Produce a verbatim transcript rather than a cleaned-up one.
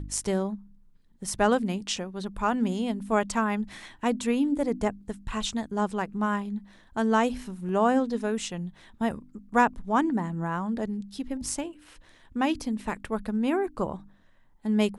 Still, the spell of nature was upon me, and for a time I dreamed that a depth of passionate love like mine, a life of loyal devotion, might wrap one man round and keep him safe, might in fact work a miracle, and make